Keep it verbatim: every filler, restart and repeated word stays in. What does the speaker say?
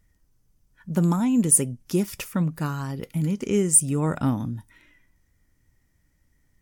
The mind is a gift from God, and it is your own.